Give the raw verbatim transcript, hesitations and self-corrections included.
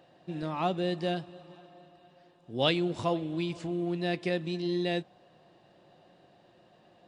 عبده ويخوفونك بالذي